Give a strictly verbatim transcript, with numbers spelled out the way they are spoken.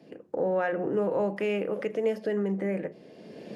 o algo, no, o qué, o qué tenías tú en mente de la